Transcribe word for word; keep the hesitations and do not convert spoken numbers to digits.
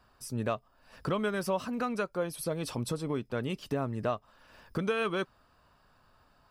있습니다. 그런 면에서 한강 작가의 수상이 점쳐지고 있다니 기대합니다. 근데 왜